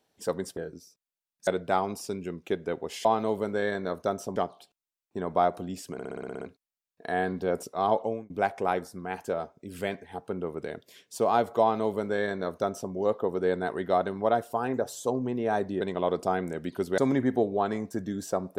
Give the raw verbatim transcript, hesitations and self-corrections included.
So I've been spears. Got a Down syndrome kid that was shot over there, and I've done some shot, you know, by a policeman. And uh, our own Black Lives Matter event happened over there. So I've gone over there and I've done some work over there in that regard. And what I find are so many ideas, spending a lot of time there because we have so many people wanting to do something